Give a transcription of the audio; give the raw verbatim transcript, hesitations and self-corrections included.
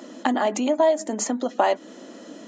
An idealized and simplified